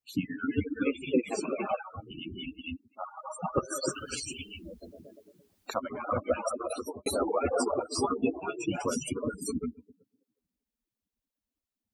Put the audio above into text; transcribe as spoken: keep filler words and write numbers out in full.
coming out of that. So,